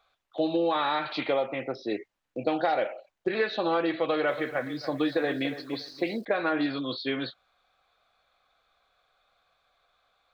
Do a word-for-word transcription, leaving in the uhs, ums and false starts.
como a arte que ela tenta ser. Então, cara, trilha sonora e fotografia pra mim são dois elementos que eu sempre analiso nos filmes.